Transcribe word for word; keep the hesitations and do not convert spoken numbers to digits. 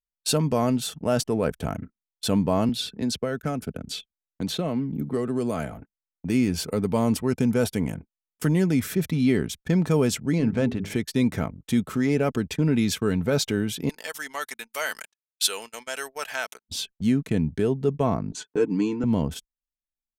Some bonds last a lifetime, some bonds inspire confidence, and some you grow to rely on. These are the bonds worth investing in. For nearly fifty years, PIMCO has reinvented fixed income to create opportunities for investors in every market environment. So no matter what happens, you can build the bonds that mean the most.